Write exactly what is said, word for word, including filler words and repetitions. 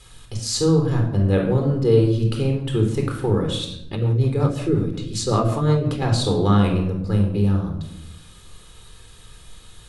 It so happened that one day he came to a thick forest, and when he got through it, he saw a fine castle lying in the plain beyond.